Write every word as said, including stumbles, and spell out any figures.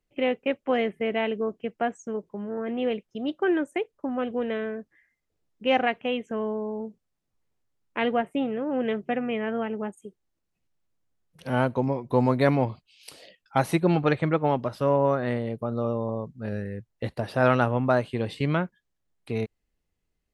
Creo que puede ser algo que pasó como a nivel químico, no sé, como alguna guerra que hizo algo así, ¿no? Una enfermedad o algo así. Ah, como, como digamos, así como por ejemplo como pasó eh, cuando eh, estallaron las bombas de Hiroshima,